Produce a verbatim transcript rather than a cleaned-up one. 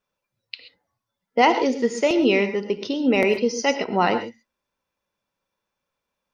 That is the same year that the king married his second wife.